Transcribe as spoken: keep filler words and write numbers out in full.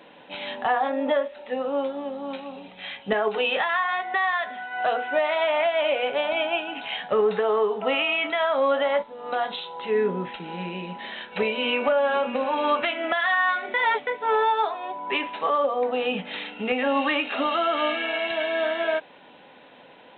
understood. Now we are not afraid, although we know there's much to fear. We were moving mountains long before we knew we could.